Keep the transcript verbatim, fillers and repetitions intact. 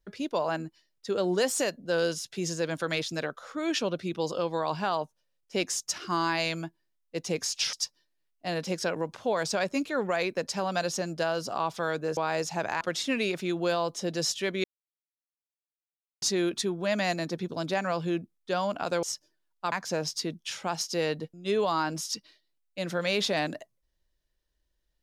people and to elicit those pieces of information that are crucial to people's overall health takes time, it takes trust, and it takes a rapport. So I think you're right that telemedicine does offer this wise have opportunity, if you will, to distribute to to women and to people in general who don't otherwise have access to trusted, nuanced information.